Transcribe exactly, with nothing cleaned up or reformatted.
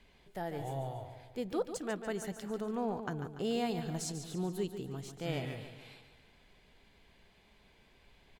です。でどっちもやっぱり先ほど の, あの エーアイ の話に紐づいていまして、